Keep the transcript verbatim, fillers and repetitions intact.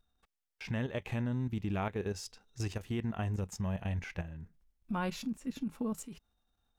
Schnell erkennen, wie die Lage ist, sich auf jeden Einsatz neu einstellen. Meistens ist ein Vorsicht.